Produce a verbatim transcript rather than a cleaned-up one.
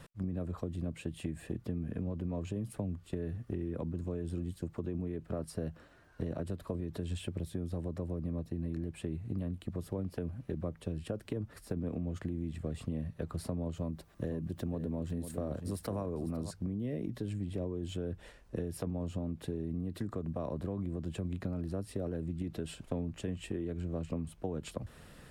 Gmina wychodzi naprzeciw tym młodym małżeństwom, gdzie obydwoje z rodziców podejmuje pracę, a dziadkowie też jeszcze pracują zawodowo, nie ma tej najlepszej niańki pod słońcem, babcia z dziadkiem. Chcemy umożliwić właśnie jako samorząd, by te młode małżeństwa zostawały u nas w gminie i też widziały, że samorząd nie tylko dba o drogi, wodociągi, kanalizację, ale widzi też tą część jakże ważną społeczną.